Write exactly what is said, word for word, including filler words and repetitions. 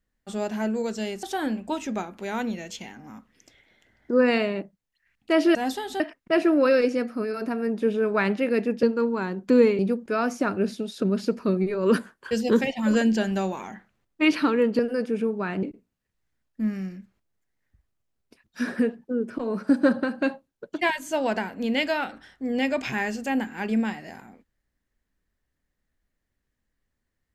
说他录个这一次，算过去吧，不要你的钱了。对，但是来算算，但是我有一些朋友，他们就是玩这个就真的玩，对，你就不要想着是什么是朋友了，就是非常认真的玩儿。非常认真的就是玩嗯，刺痛。下一次我打你那个，你那个牌是在哪里买的呀？